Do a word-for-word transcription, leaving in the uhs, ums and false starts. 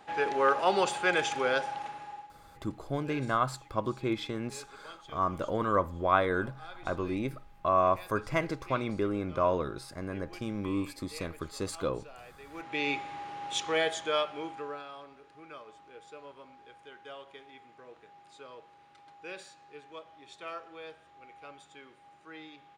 that we're almost finished with. To Condé Nast Publications, um, the owner of Wired, I believe, uh, for ten to twenty billion dollars, and then the team moves to San Francisco. They would be scratched up, moved around. Who knows? If some of them, if they're delicate, even broken. So this is what you start with when it comes to free